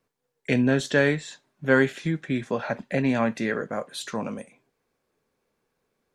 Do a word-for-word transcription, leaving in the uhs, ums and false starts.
In those days, very few people had any idea about astronomy.